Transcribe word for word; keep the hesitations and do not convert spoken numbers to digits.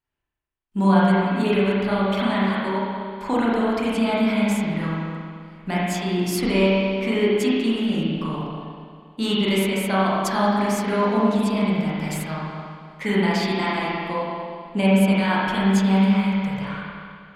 모압은 예로부터 평안하고 포로도 되지 아니하였으므로 마치 술에 그 찌끼니에 있고 이 그릇에서 저 그릇으로 옮기지 않은 것 같아서 그 맛이 남아있고 냄새가 변치 아니하였다.